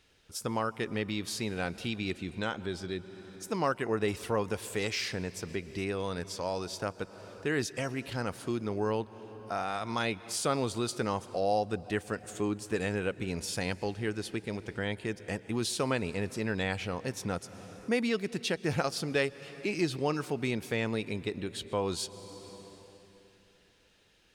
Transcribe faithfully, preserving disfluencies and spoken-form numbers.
It's the market, maybe you've seen it on T V if you've not visited. It's the market where they throw the fish and it's a big deal and it's all this stuff, but there is every kind of food in the world. Uh, my son was listing off all the different foods that ended up being sampled here this weekend with the grandkids, and it was so many, and it's international. It's nuts. Maybe you'll get to check that out someday. It is wonderful being family and getting to expose